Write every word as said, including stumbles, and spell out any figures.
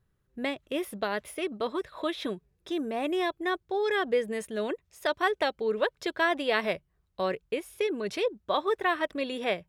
मैं इस बात से बहुत खुश हूँ कि मैंने अपना पूरा बिज़नेस लोन सफलतापूर्वक चुका दिया है और इससे मुझे बहुत राहत मिली है।